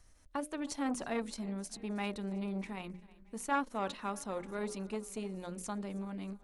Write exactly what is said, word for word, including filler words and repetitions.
As the return to Overton was to be made on the noon train, the Southard household rose in good season on Sunday morning.